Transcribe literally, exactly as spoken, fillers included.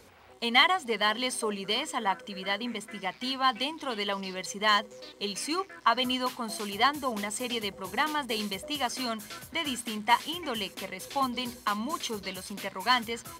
En aras de darle solidez a la actividad investigativa dentro de la universidad, el C I U P ha venido consolidando una serie de programas de investigación de distinta índole que responden a muchos de los interrogantes